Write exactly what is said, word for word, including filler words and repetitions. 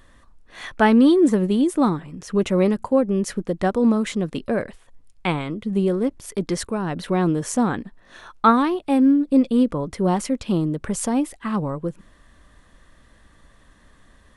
By means of these lines, which are in accordance with the double motion of the earth, and the ellipse it describes round the sun, I am enabled to ascertain the precise hour with